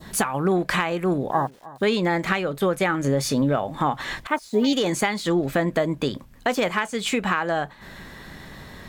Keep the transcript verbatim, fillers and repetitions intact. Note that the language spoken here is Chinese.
找路开路哦，所以呢，他有做这样子的形容哈。他十一点三十五分登顶，而且他是去爬了